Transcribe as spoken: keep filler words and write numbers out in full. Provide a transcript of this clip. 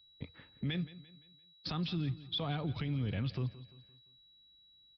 Men samtidig så er Ukraine et andet sted.